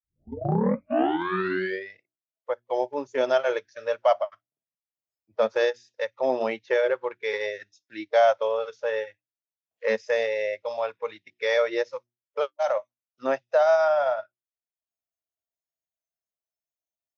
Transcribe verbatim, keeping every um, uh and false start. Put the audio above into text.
pues cómo funciona la elección del Papa. Entonces es como muy chévere porque explica todo ese, ese como el politiqueo y eso. Claro, no está,